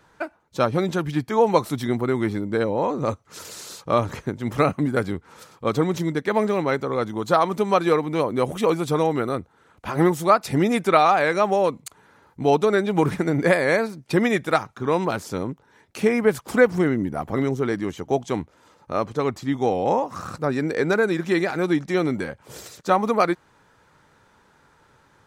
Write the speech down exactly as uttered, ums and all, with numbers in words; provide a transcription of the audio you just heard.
자, 현인철 피디 뜨거운 박수 지금 보내고 계시는데요. 아, 좀 불안합니다, 지금. 어, 젊은 친구인데 깨방정을 많이 떨어가지고. 자, 아무튼 말이죠, 여러분들. 혹시 어디서 전화 오면은, 박명수가 재미는 있더라. 애가 뭐, 뭐 어떤 애인지 모르겠는데, 재미는 있더라. 그런 말씀. 케이비에스 쿨 에프엠입니다. 박명수 라디오쇼 꼭 좀, 아, 부탁을 드리고. 하, 나 옛, 옛날에는 이렇게 얘기 안 해도 일 등이었는데. 자, 아무튼 말이죠.